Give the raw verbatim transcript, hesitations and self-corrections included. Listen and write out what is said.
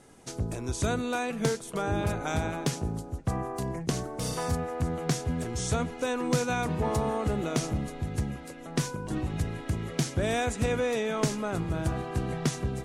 And the sunlight hurts my eyes, and something without wanting love bears heavy on my mind.